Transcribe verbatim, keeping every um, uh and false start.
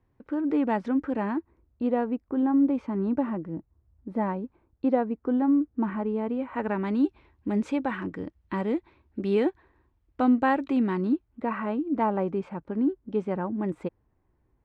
बेफोर दैबाज्रुमफोरा इराविकुलम दैसानि बाहागो, जाय इराविकुलम माहारियारि हाग्रामानि मोनसे बाहागो आरो बेयो पम्बार दैमानि गाहाय दालाय दैसाफोरनि गेजेराव मोनसे।